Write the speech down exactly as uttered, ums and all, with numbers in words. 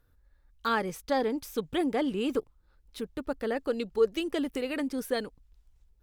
ఆ రెస్టారెంట్ శుభ్రంగా లేదు, చుట్టుపక్కల కొన్ని బొద్దింకలు తిరగడం చూశాను.